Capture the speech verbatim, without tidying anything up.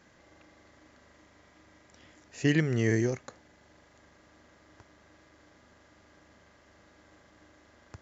фильм нью йорк